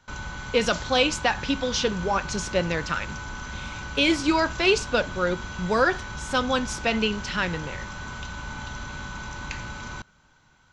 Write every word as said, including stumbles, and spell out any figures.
is a place that people should want to spend their time? Is your Facebook group worth someone spending time in there?